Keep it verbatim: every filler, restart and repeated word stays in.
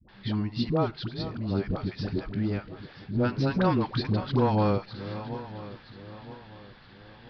Élection municipale, parce que on n'avait pas fait celle depuis hier. vingt-cinq ans, donc c'est un score... Euh,